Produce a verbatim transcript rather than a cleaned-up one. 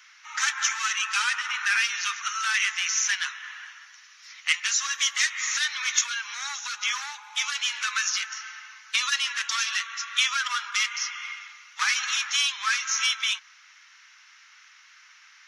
cut you are regarded in the eyes of Allah as a sinner. And this will be that sin which will move with you even in the masjid, even in the toilet, even on bed, while eating, while sleeping.